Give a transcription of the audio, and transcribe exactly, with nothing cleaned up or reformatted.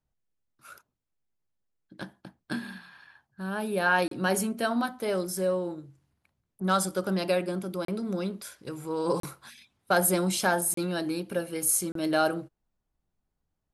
Ai, ai. Mas então, Matheus, eu. Nossa, eu tô com a minha garganta doendo muito. Eu vou fazer um chazinho ali pra ver se melhora um